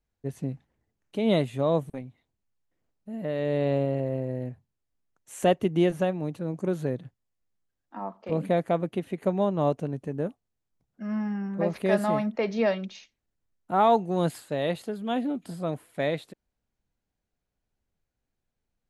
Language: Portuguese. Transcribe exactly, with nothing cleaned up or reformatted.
Assim, quem é jovem, é... sete dias é muito num cruzeiro. Ah, ok. Porque acaba que fica monótono, entendeu? Hum, vai Porque ficando assim, entediante. há algumas festas, mas não são festas